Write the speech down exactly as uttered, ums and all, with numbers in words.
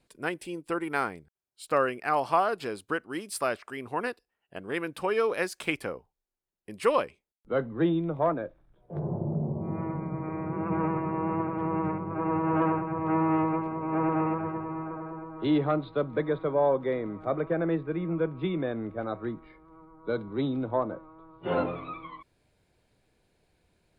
nineteen thirty-nine, starring Al Hodge as Britt Reed slash Green Hornet and Raymond Toyo as Kato. Enjoy! The Green Hornet. He hunts the biggest of all game, public enemies that even the G-men cannot reach. The Green Hornet.